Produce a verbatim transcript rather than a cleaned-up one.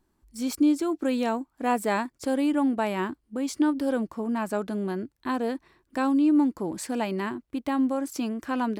जिस्निजौ ब्रैआव, राजा चरैरंगबाया बैष्णव धोरोमखौ नाजावदोंमोन आरो गावनि मुंखौ सोलायना पिताम्बर सिंह खालामदोंमोन।